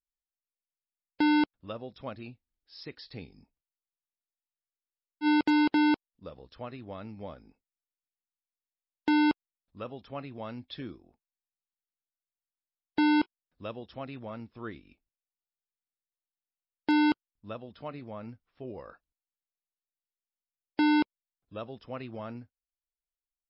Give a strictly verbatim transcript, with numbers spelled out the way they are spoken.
Level twenty, sixteen. Level twenty-one, one. Level twenty-one, two. Level twenty-one, three. Level twenty-one, four. Level twenty-one,